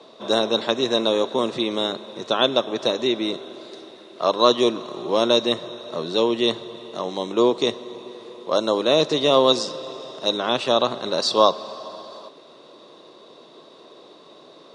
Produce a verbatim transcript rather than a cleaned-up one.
هذا الحديث أنه يكون فيما يتعلق بتأديب الرجل ولده أو زوجه أو مملوكه، وأنه لا يتجاوز العشرة الأسواط.